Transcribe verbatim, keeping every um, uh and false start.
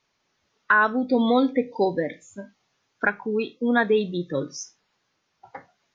Ha avuto molte covers, fra cui una dei Beatles.